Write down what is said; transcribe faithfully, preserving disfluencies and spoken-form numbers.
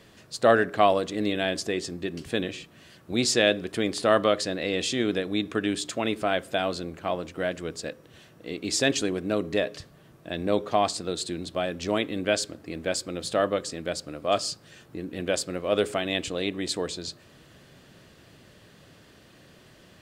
started college in the United States and didn't finish. We said between Starbucks and A S U that we'd produce twenty-five thousand college graduates at essentially with no debt and no cost to those students by a joint investment, the investment of Starbucks, the investment of us, the investment of other financial aid resources.